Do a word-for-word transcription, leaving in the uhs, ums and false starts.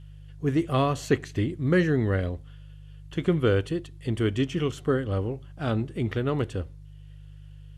with the R sixty measuring rail to convert it into a digital spirit level and inclinometer.